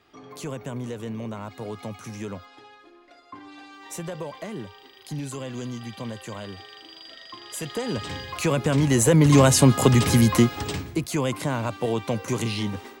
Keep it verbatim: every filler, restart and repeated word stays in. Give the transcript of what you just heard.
qui aurait permis l'avènement d'un rapport au temps plus violent. C'est d'abord elle qui nous aurait éloignés du temps naturel. C'est elle qui aurait permis les améliorations de productivité et qui aurait créé un rapport au temps plus rigide.